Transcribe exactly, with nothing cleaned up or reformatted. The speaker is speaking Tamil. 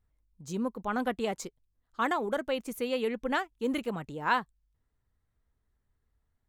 ஜிம்முக்கு பணம் கட்டியாச்சு, ஆனா உடற்பயிற்சி செய்ய எழுப்புனா எந்திரிக்க மாட்டியா?